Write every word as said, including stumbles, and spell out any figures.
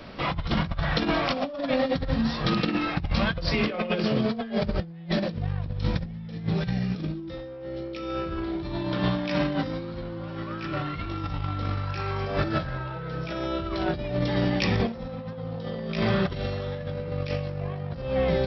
Let's see on this one.